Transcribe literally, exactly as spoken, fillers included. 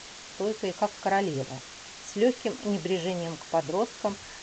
стойкой, как королева, с легким небрежением к подросткам,